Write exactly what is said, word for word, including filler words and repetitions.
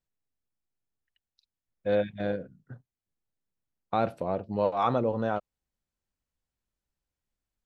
آه، آه، عارفه عارف، ما هو عمل اغنيه